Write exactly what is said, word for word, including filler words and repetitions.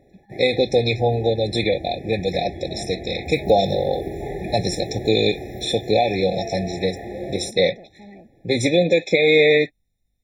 英語と日本語の授業が全部であったりしてて、結構あの、なんですか、特色あるような感じで、でして、で、自分が経営